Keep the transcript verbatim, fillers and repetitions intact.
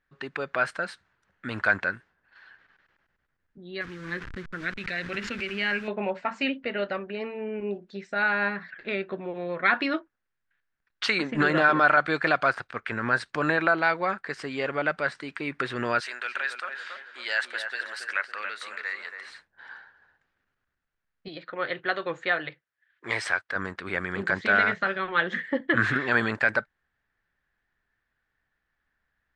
tipo de pastas me encantan. Y a mí igual soy fanática, y por eso quería algo como fácil, pero también quizás eh, como rápido, Sí, fácil no y hay nada rápido. más rápido que la pasta, porque nomás ponerla al agua, que se hierva la pastica y pues uno va haciendo el resto y ya después puedes mezclar todos los ingredientes. Y es como el plato confiable. Exactamente, uy, a mí me Imposible que encanta, salga mal. ujú, a mí me encanta